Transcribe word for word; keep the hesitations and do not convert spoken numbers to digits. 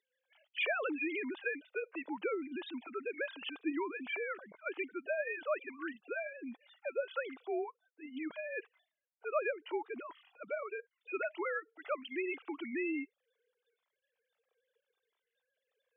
challenging in the sense that people don't listen to the messages that you're then sharing. I think that that is, I can read that and have that same thought that you had, that I don't talk enough about it. So that's where it becomes meaningful to me.